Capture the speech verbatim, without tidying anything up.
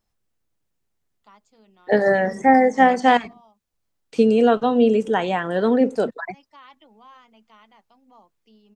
การ์ดเชิญเนาะ เออใช่ใช่ใช่ก็ทีนี้เราต้องมีลิสต์หลายอย่างเลยต้องรีบจดไว้ในการ์ดหรือว่าในการ์ดอะต้องบอกธีม